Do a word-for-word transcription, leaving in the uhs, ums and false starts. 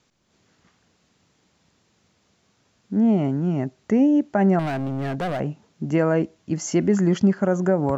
не не ты поняла меня давай делай и все без лишних разговоров